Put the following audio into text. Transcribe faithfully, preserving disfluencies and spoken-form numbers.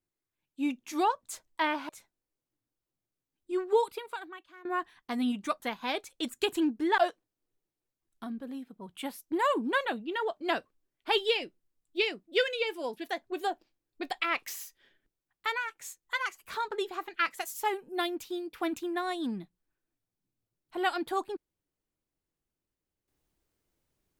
You dropped a head. You walked in front of my camera and then you dropped a head. It's getting blow. Unbelievable. Just no, no, no. You know what? No. Hey, you, you, you in the overalls with the with the with the axe. An axe, an axe. I can't believe you have an axe. That's so nineteen twenty-nine. Hello, I'm talking.